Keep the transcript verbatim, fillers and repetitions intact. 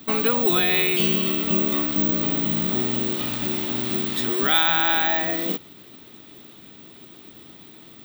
Away to ride.